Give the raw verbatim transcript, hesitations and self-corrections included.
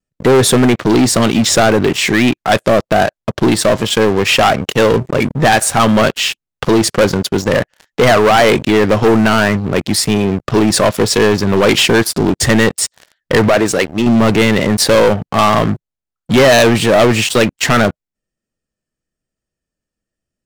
there were so many police on each side of the street. I thought that a police officer was shot and killed. Like, that's how much police presence was there. They had riot gear, the whole nine. Like, you seen police officers in the white shirts, the lieutenants. Everybody's like mean mugging, and so um, yeah, I was just, I was just like trying to